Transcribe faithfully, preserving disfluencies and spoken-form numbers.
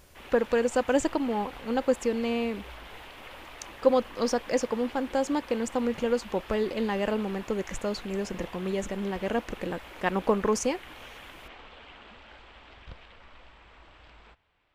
pero pues aparece como una cuestión eh, como, o sea, eso, como un fantasma que no está muy claro su papel en la guerra al momento de que Estados Unidos, entre comillas, gane la guerra, porque la ganó con Rusia.